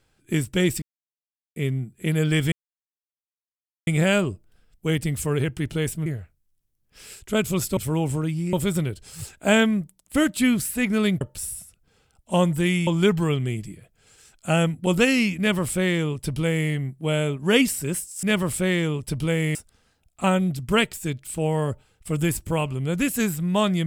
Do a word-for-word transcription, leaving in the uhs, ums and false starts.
is basically in, in a living hell, waiting for a hip replacement here. Dreadful stuff for over a year, isn't it? Um, virtue signalling on the liberal media. Um, well, they never fail to blame, well, racists never fail to blame and Brexit for, for this problem. Now, this is monumental.